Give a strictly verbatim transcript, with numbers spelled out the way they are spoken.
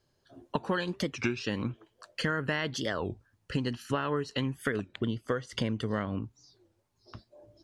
According to tradition, Caravaggio painted flowers and fruit when he first came to Rome.